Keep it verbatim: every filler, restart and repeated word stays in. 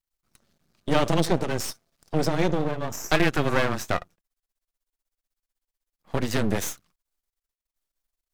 いや、楽しかったです。堀さん、ありがとうございます。ありがとうございました。堀潤です。